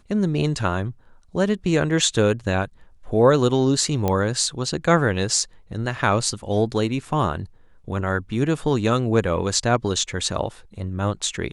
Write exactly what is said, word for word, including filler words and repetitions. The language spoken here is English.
In the meantime, let it be understood that poor little Lucy Morris was a governess in the house of old Lady Fawn when our beautiful young widow established herself in Mount Street.